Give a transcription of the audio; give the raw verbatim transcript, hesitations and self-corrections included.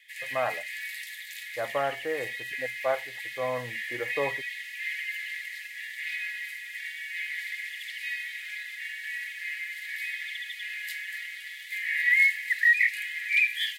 mala. Y aparte, este, tiene partes que son filosóficas.